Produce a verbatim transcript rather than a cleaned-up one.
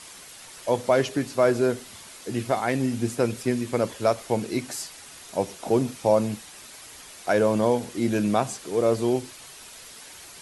Auch beispielsweise die Vereine, die distanzieren sich von der Plattform X aufgrund von, I don't know, Elon Musk oder so.